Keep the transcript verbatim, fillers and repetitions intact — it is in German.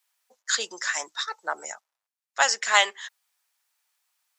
kriegen keinen Partner mehr, weil sie keinen